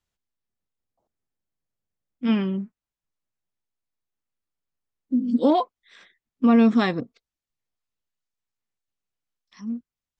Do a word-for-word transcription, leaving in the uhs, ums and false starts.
うん。お、マルーンファイブ。